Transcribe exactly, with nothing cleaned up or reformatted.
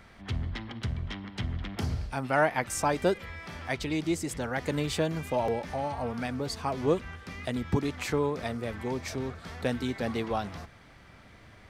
I'm very excited. Actually, this is the recognition for our, all our members' hard work, and we put it through, and we have go through twenty twenty-one.